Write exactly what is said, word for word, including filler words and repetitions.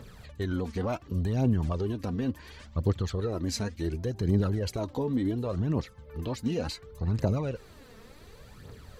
En lo que va de año, Madoño también ha puesto sobre la mesa que el detenido había estado conviviendo al menos dos días con el cadáver.